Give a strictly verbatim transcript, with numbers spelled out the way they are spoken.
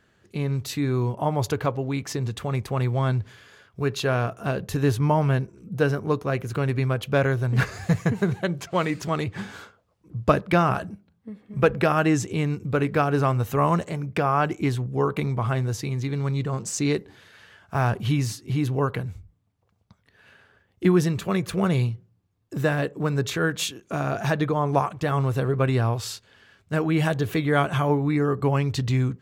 into almost a couple weeks into twenty twenty-one, which uh, uh, to this moment doesn't look like it's going to be much better than than twenty twenty. But God, mm-hmm. but God is in, but God is on the throne, and God is working behind the scenes, even when you don't see it. Uh, he's he's working. It was in twenty twenty that when the church uh, had to go on lockdown with everybody else, that we had to figure out how we were going to do